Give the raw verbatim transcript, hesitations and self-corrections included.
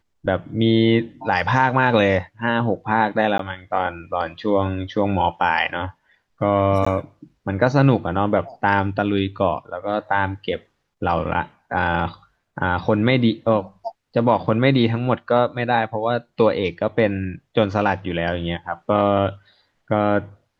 แบบมีหลายภาคมากเลยห้าหกภาคได้แล้วมั้งตอนตอนช่วงช่วงมปลายเนาะก็มันก็สนุกอะเนาะแบบตามตะลุยเกาะแล้วก็ตามเก็บเหล่าละอ่าอ่าคนไม่ดีเออจะบอกคนไม่ดีทั้งหมดก็ไม่ได้เพราะว่าตัวเอกก็เป็นโจรสลัดอยู่แล้วอย่างเงี้ยครับก็ก็